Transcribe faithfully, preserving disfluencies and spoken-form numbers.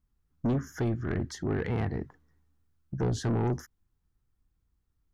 New favorites were added, though some old